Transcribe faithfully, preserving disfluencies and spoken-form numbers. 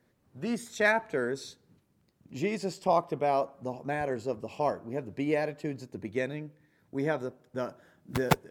These chapters, Jesus talked about the matters of the heart. We have the Beatitudes at the beginning. We have the, the, the